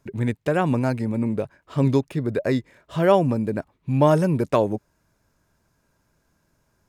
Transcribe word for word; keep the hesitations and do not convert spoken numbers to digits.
minute ꯇꯔꯥꯃꯉꯥꯒꯤ ꯃꯅꯨꯡꯗ ꯍꯥꯡꯗꯣꯛꯈꯤꯕꯗ ꯑꯩ ꯍꯔꯥꯎꯃꯟꯗꯅ ꯃꯥꯂꯪꯗ ꯇꯥꯎꯕ